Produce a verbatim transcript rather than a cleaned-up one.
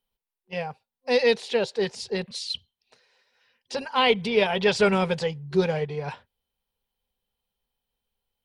Yeah. I it's just it's it's it's an idea, I just don't know if it's a good idea.